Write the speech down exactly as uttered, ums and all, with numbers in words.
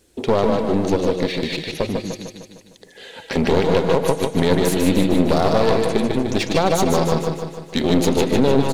Autor unserer Geschichte vermisst. Ein deutender Kopf wird mehr Befriedigung dabei empfinden, sich klarzumachen, wie unsere inneren